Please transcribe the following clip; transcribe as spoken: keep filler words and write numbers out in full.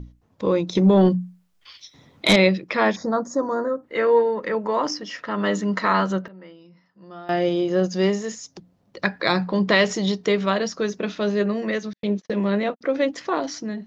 Pô, e que bom. É, cara, final de semana eu, eu, eu gosto de ficar mais em casa também, mas às vezes a- acontece de ter várias coisas pra fazer num mesmo fim de semana e eu aproveito e faço, né?